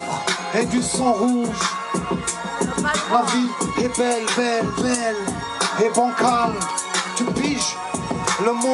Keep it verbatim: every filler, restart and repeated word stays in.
et du sang rouge. La vie est belle, belle, belle et bancale. Tu piges le monde.